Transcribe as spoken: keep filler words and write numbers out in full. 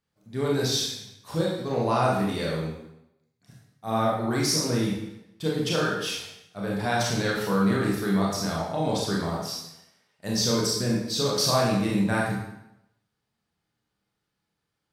doing this quick little live video. Uh, recently took a church. I've been pastoring there for nearly three months now, almost three months. And so it's been so exciting getting back